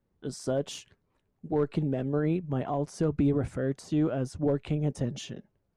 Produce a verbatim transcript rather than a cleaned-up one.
As such, working memory might also be referred to as working attention.